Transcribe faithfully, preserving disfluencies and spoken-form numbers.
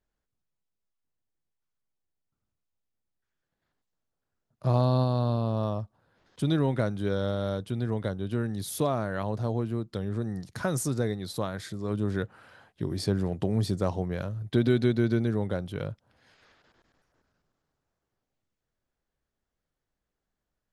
啊，就那种感觉，就那种感觉，就是你算，然后他会就等于说你看似在给你算，实则就是有一些这种东西在后面。对对对对对，那种感觉。